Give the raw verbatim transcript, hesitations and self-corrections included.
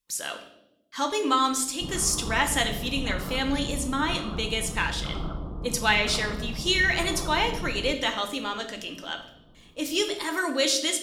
So, helping moms take the stress out of feeding their family is my biggest passion. It's why I share with you here, and it's why I created the Healthy Mama Cooking Club. If you've ever wished this